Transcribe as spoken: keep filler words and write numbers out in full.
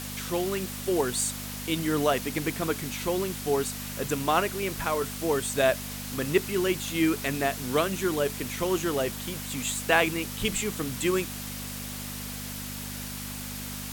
controlling force in your life. It can become a controlling force, a demonically empowered force that manipulates you and that runs your life, controls your life, keeps you stagnant, keeps you from doing